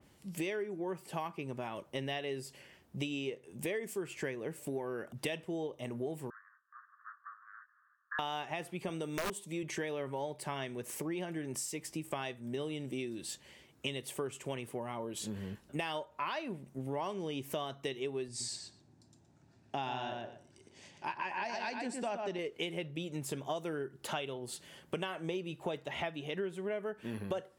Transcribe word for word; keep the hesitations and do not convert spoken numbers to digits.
very worth talking about, and that is the very first trailer for Deadpool and Wolverine. Uh, has become the most viewed trailer of all time with three hundred sixty-five million views in its first twenty-four hours. Mm-hmm. Now, I wrongly thought that it was... Uh, uh, I, I, I, I just thought, thought that it, it had beaten some other titles, but not maybe quite the heavy hitters or whatever. Mm-hmm. But